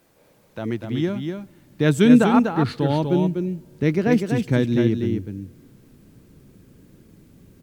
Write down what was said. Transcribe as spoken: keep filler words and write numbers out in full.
damit wir, der Sünde abgestorben, der Gerechtigkeit leben.